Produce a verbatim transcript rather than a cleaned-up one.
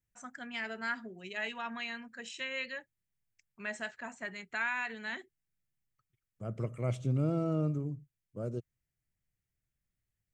uma caminhada na rua. E aí o amanhã nunca chega, começa a ficar sedentário, né? Vai procrastinando, vai